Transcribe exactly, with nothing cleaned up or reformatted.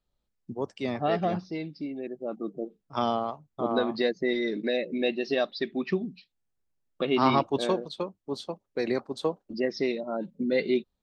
बहुत किए हैं हाँ हाँ, पेटियां। सेम चीज मेरे साथ होता है। हाँ मतलब हाँ जैसे मैं मैं जैसे आपसे पूछूं कुछ हाँ। पहेली। हाँ पूछो अ, पूछो पूछो, पहले पूछो। जैसे हाँ, मैं एक